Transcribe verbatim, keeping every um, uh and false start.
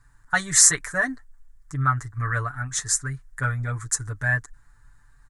"Are you sick then?" demanded Marilla anxiously, going over to the bed.